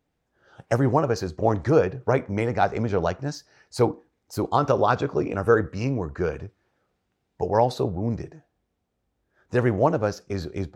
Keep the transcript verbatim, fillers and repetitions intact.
Every one of us is born good, right? Made in God's image or likeness. So, so ontologically, in our very being, we're good, but we're also wounded. Every one of us is, is